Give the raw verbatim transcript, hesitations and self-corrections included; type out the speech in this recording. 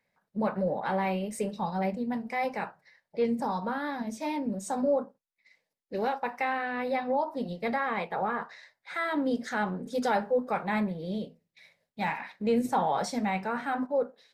หมวดหมู่อะไรสิ่งของอะไรที่มันใกล้กับดินสอบ้าง เช่น สมุด หรือว่าปากกายางลบอย่างนี้ก็ได้ แต่ว่าถ้ามีคำที่จอยพูดก่อนหน้านี้ อย่างดินสอใช่ไหมก็ห้ามพูด